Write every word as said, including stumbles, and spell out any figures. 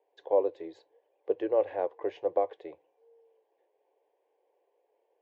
qualities but do not have Krishna Bhakti.